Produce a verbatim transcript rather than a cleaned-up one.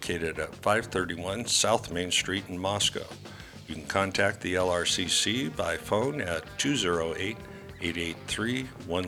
Located at five thirty-one South Main Street in Moscow. You can contact the L R C C by phone at two oh eight, eight eight three, one